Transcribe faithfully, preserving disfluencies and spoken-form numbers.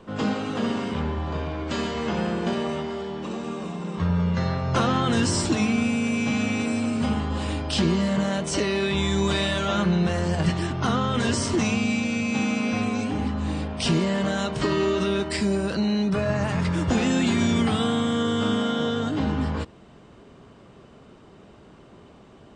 Honestly, can I tell you where I'm at? Honestly, can I pull the curtain back? Will you run?